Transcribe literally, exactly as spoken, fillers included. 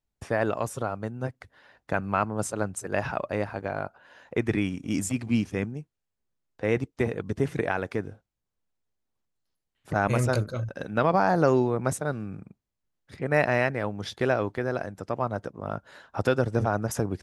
فعل أسرع منك، كان معاه مثلا سلاح أو أي حاجة قدر ي- يأذيك بيه، فاهمني؟ فهي دي بت- بتفرق على كده. فمثلا فهمتك اه. انما بقى لو مثلا خناقة يعني او مشكلة او كده، لا انت طبعا هتبقى هتقدر تدافع عن نفسك